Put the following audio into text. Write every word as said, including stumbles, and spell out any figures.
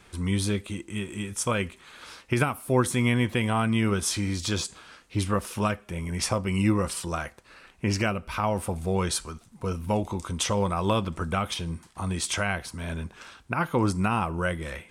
His music, it's like he's not forcing anything on you. It's he's just he's reflecting, and he's helping you reflect. He's got a powerful voice with, with vocal control, and I love the production on these tracks, man. And Nahka was not reggae.